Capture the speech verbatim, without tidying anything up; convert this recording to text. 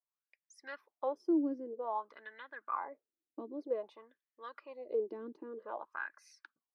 Smith also was involved in another bar, Bubbles Mansion, located in downtown Halifax.